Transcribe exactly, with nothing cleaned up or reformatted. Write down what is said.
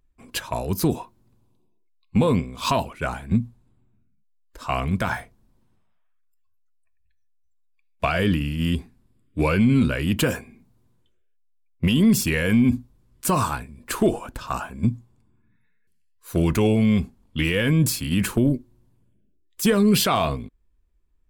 朝作，孟浩然，唐代。百里闻雷震，明弦赞绰弹。府中连旗出，江上